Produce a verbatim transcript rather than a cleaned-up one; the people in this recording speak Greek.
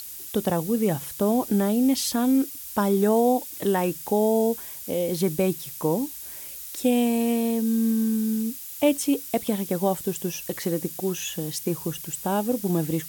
το τραγούδι αυτό να είναι σαν παλιό λαϊκό ε, ζεμπέκικο και ε, έτσι έπιασα κι εγώ αυτούς τους εξαιρετικούς στίχους του Σταύρου που με βρίσκουν